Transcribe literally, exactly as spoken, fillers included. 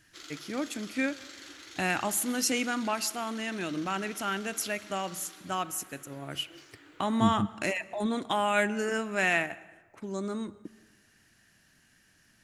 gerekiyor. Çünkü e, aslında şeyi ben başta anlayamıyordum. Bende bir tane de Trek dağ, dağ bisikleti var. Hı hı. Ama e, onun ağırlığı ve kullanım